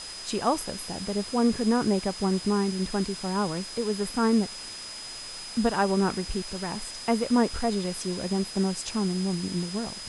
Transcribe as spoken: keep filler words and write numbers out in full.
She also said that if one could not make up one's mind in twenty-four hours, it was a sign that... But I will not repeat the rest, as it might prejudice you against the most charming woman in the world.